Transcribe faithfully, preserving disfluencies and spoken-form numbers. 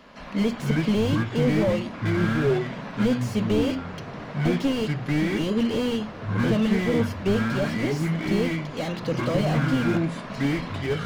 Let's play enjoy. Let's bake a cake. يقول ايه؟ كمل الحروف. bake يخبز، cake يعني تورتاية أو كيكة.